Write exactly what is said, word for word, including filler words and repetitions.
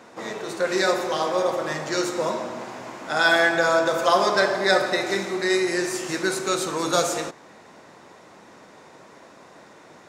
To study a flower of an angiosperm, and uh, the flower that we are taking today is Hibiscus rosa.